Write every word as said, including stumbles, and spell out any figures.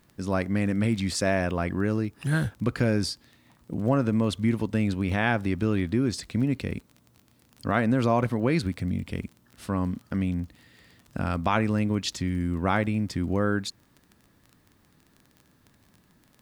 is like, man, it made you sad. Like, really? Yeah. Because one of the most beautiful things we have the ability to do is to communicate, right? And there's all different ways we communicate, from, I mean, uh, body language to writing to words.